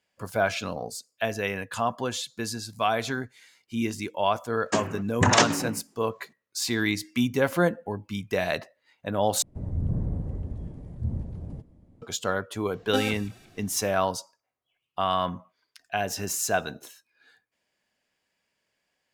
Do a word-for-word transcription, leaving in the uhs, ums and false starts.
professionals. As a, an accomplished business advisor, he is the author of the No Nonsense book series, Be Different or Be Dead, and also a startup to a billion in sales um, as his seventh.